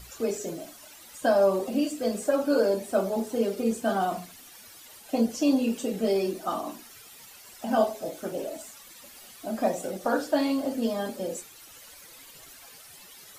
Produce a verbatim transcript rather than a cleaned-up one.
twisting it. So he's been so good, so we'll see if he's going to continue to be um, helpful for this. Okay, so the first thing, again, is